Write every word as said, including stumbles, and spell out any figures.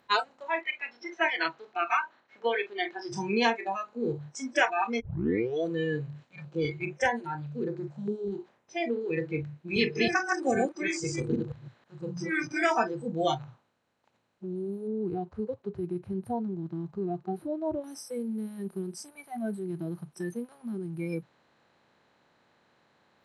다음 거 할 때까지 책상에 놔뒀다가 그거를 그냥 다시 정리하기도 하고 진짜 마음에 드는 이렇게 액자는 아니고 이렇게 고체로 이렇게 위에 불딱한 거를 뿌릴 수 있거든. 그 풀 뿌려가지고 모아놔. 오, 야 그것도 되게 괜찮은 거다. 그 약간 손으로 할 수 있는 그런 취미생활 중에 나도 갑자기 생각나는 게